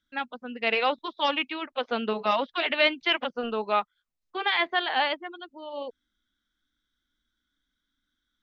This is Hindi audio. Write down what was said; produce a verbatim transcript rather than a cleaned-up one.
ना पसंद करेगा, उसको सॉलिट्यूड पसंद होगा, उसको एडवेंचर पसंद होगा, उसको ना ऐसा ऐसे मतलब वो